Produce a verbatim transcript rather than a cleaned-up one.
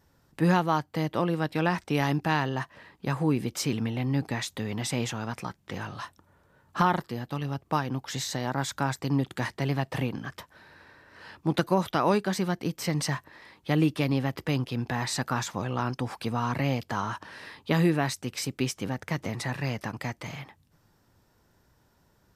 Pyhävaatteet olivat jo lähtiäin päällä ja huivit silmille nykästyinä seisoivat lattialla. Hartiat olivat painuksissa ja raskaasti nytkähtelivät rinnat. Mutta kohta oikasivat itsensä ja likenivät penkin päässä kasvoillaan tuhkivaa Reetaa ja hyvästiksi pistivät kätensä Reetan käteen.